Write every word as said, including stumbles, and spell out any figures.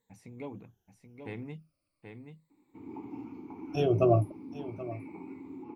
حسن جودة. فاهمني؟ ايوه طبعا.